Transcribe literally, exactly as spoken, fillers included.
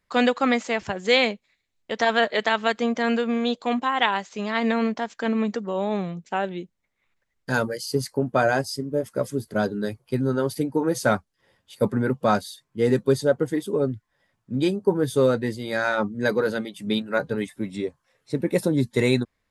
Quando eu comecei a fazer, eu tava, eu tava tentando me comparar, assim, ai, não, não tá ficando muito bom, sabe? Ah, mas se você se comparar, você sempre vai ficar frustrado, né? Querendo ou não, você tem que começar. Acho que é o primeiro passo. E aí depois você vai aperfeiçoando. Ninguém começou a desenhar milagrosamente bem do na- da noite pro dia. Sempre é questão de treino.